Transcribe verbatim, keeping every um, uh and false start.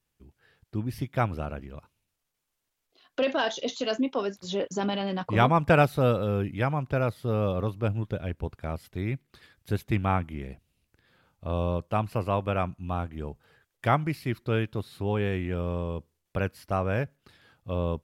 Tu by si kam zaradila? Prepáč, ešte raz mi povedz, že zamerané na koho? Ja mám teraz, ja mám teraz rozbehnuté aj podcasty Cesty mágie. Tam sa zaoberám mágiou. Kam by si v tejto svojej predstave